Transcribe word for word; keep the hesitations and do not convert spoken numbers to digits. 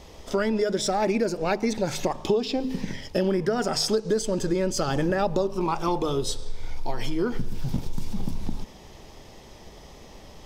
frame the other side. He doesn't like these. He's gonna start pushing. And when he does, I slip this one to the inside. And now both of my elbows are here.